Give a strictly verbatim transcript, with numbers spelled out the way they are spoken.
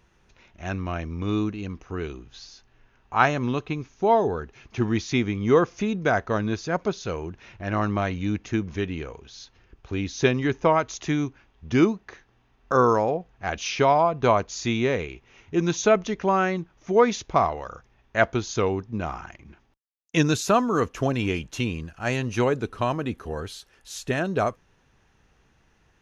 and my mood improves. I am looking forward to receiving your feedback on this episode and on my YouTube videos. Please send your thoughts to Duke Earl at shaw dot c a in the subject line Voice Power, Episode nine. In the summer of twenty eighteen, I enjoyed the comedy course Stand Up